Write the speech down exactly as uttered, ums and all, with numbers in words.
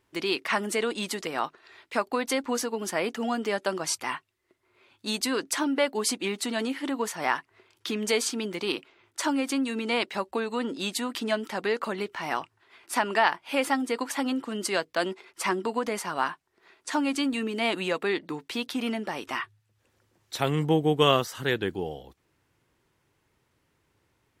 들이 강제로 이주되어 벽골제 보수공사에 동원되었던 것이다. 이주 천백오십일 주년이 흐르고서야 김제 시민들이 청해진 유민의 벽골군 이주 기념탑을 건립하여 삼가 해상제국 상인 군주였던 장보고 대사와 청해진 유민의 위협을 높이 기리는 바이다. 장보고가 살해되고